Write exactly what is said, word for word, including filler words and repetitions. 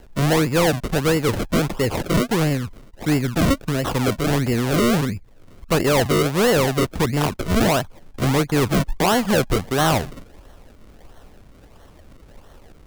and they help provide a princess program through the darkness and the blind and lonely. But all the world they could not pour, and they give us by help of love.